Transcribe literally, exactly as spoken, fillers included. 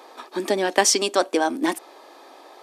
本当に私にとっては夏